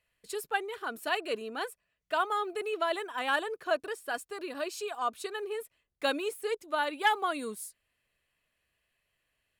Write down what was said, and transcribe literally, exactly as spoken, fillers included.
بہٕ چھس پننہ ہمسایہ گری منٛز کم آمدنی والین عیالن خٲطرٕ سستہٕ رہٲیشی آپشنن ہنٛز کمی سۭتۍ واریاہ مایوس۔